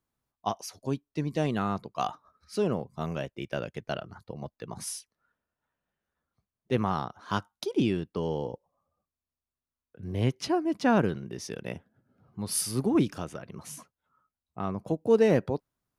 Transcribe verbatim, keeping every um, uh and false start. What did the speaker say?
あ、そこ行ってみたいなとか、そういうのを考えていただけたらなと思ってます。で、まあ、はっきり言うと、めちゃめちゃあるんですよね。もうすごい数あります。あの、ここでポッ